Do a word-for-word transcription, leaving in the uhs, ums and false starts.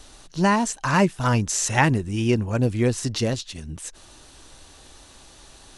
Last I find sanity in one of your suggestions.